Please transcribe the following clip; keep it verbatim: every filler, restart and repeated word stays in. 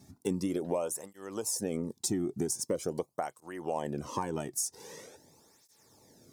Indeed it was. And you're listening to this special Look Back, Rewind, and Highlights.